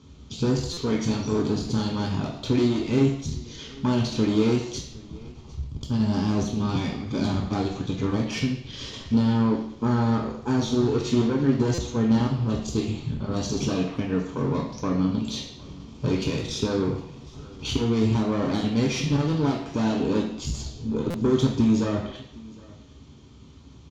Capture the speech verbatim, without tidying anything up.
Just for example, this time I have thirty-eight minus thirty-eight uh, as my uh, value for the direction. Now, uh, as well, if you render this for now, let's see, uh, let's just let it render for for a moment. Okay, so here we have our animation. I don't like that it's both of these are